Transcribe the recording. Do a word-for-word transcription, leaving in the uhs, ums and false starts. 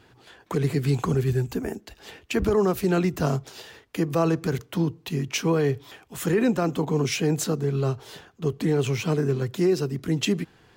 quelli che vincono evidentemente. C'è però una finalità che vale per tutti, e cioè offrire intanto conoscenza della dottrina sociale della Chiesa, di principi